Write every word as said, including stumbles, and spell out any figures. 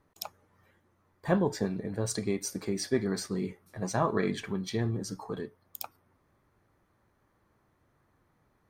Pembleton investigates the case vigorously and is outraged when Jim is acquitted.